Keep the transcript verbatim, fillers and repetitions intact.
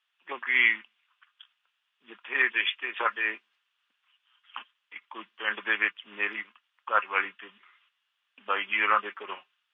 ਕਿਉਂਕਿ ਜਿੱਥੇ ਰਿਸ਼ਤੇ ਸਾਡੇ ਇੱਕੋ ਪਿੰਡ ਦੇ ਵਿੱਚ ਮੇਰੀ ਘਰ ਵਾਲੀ ਅਤੇ ਬਾਈ ਜੀ ਹੋਰਾਂ ਦੇ ਘਰੋਂ